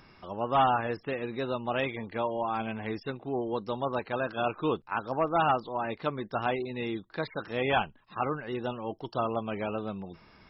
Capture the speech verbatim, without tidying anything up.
caqabadaha haysta ergada Maraykanka oo aanan haysan kuwa wadamada kale qaarkood caqabadahaas oo ay ka mid tahay inay ka shaqeeyaan xarun ciidan oo ku taala magaalada Muqdisho